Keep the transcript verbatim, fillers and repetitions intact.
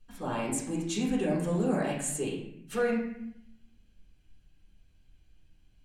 lines with Juvederm Volure X C for